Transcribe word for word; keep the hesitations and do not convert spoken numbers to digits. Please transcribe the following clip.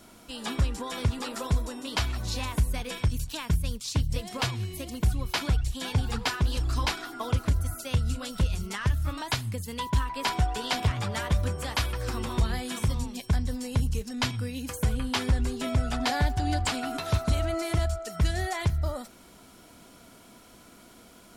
You ain't ballin', you ain't rollin' with me. Jazz said it, these cats ain't cheap, they broke. Take me to a flick, can't even buy me a Coke. Oh, they quick to say you ain't getting nada from us, cause in they pockets, they ain't got nada but dust. Come on. Why you sitting here under me, giving me grief? Saying you love me, you know you lied through your teeth. Living it up, the good life, oh.